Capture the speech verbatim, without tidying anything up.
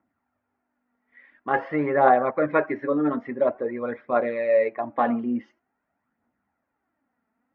Ma sì, dai, ma qua infatti secondo me non si tratta di voler fare i campanilisti.